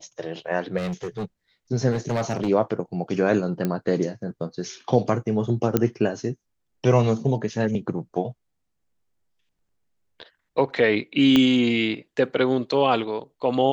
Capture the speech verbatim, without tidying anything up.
semestre realmente. Es un, es un semestre más arriba, pero como que yo adelanté materias, entonces compartimos un par de clases, pero no es como que sea de mi grupo. Ok, y te pregunto algo, ¿cómo